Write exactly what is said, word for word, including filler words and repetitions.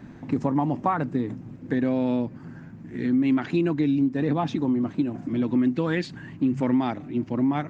que formamos parte, pero eh, me imagino que el interés básico, me imagino, me lo comentó, es informar, informar